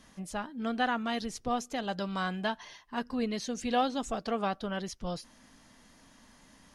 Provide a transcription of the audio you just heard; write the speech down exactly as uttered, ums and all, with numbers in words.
non darà mai risposte alla domanda a cui nessun filosofo ha trovato una risposta.